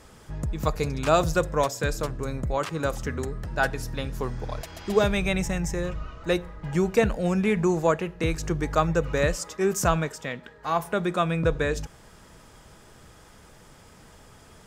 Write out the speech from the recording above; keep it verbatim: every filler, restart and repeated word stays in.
He fucking loves the process of doing what he loves to do, that is playing football. Do I make any sense here? Like, you can only do what it takes to become the best till some extent. After becoming the best,